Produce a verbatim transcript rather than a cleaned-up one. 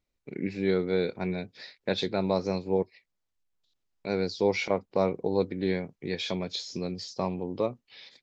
üzüyor ve hani gerçekten bazen zor, evet zor şartlar olabiliyor yaşam açısından İstanbul'da.